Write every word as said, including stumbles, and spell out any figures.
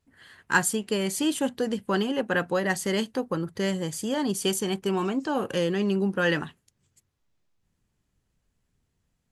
Así que sí, yo estoy disponible para poder hacer esto cuando ustedes decidan y si es en este momento, eh, no hay ningún problema.